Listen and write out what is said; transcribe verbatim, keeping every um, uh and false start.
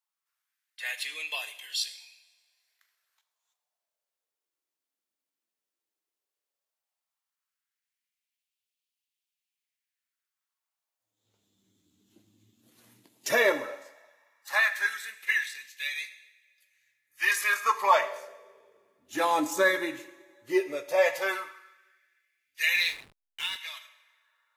Tattoo and body piercing. Tamras. Tattoos and piercings, Daddy. This is the place. John Savage getting a tattoo. Daddy,